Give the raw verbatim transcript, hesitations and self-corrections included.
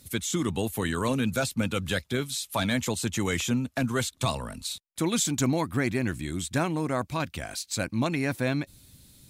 if it's suitable for your own investment objectives, financial situation, and risk tolerance. To listen to more great interviews, download our podcasts at Money F M.